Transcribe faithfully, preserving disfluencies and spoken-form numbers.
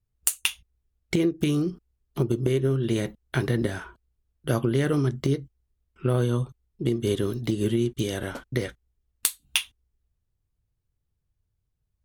Tin piny obedo liet adada, dok liero madit loyo bedo digri piero adek.